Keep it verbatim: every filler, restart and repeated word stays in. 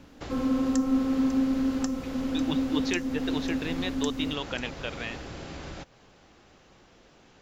उस उसी जैसे उसी ड्रीम में दो तीन लोग कनेक्ट कर रहे हैं।